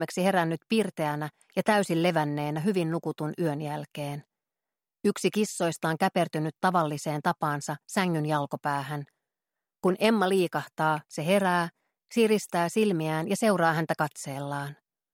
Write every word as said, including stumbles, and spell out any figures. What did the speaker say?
ihmeksi herännyt pirteänä ja täysin levänneenä hyvin nukutun yön jälkeen. Yksi kissoista on käpertynyt tavalliseen tapaansa sängyn jalkopäähän. Kun Emma liikahtaa, se herää, siristää silmiään ja seuraa häntä katseellaan.